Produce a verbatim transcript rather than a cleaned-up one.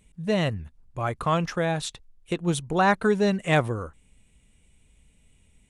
Then, by contrast, it was blacker than ever.